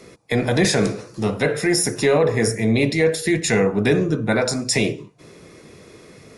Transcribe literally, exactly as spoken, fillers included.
In addition, the victory secured his immediate future within the Benetton team.